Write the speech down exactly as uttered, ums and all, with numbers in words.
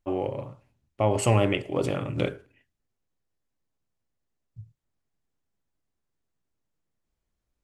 我把我送来美国这样对。